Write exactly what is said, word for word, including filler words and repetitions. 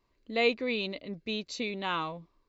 Lay green and be two now.